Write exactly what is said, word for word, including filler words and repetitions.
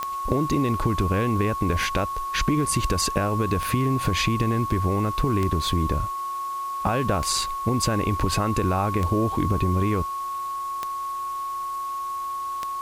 Und in den kulturellen Werten der Stadt spiegelt sich das Erbe der vielen verschiedenen Bewohner Toledos wider. All das und seine imposante Lage hoch über dem Rio